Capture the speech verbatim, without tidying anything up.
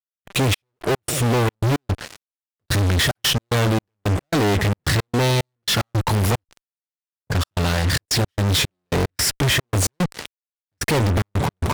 קשר עוף לא הוא, חמישה שנייה להידנטלי כנתחיל שעה קרובה. ככה לחצי השני של ספיישל הזה, אז כן, דיברנו קודם